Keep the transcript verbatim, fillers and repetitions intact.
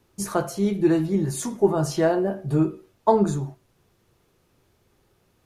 administrative de la ville sous-provinciale de Hangzhou.